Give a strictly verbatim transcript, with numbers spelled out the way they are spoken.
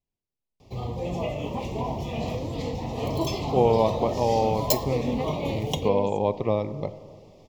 O, a cua- o tipo en México o a otro lugar.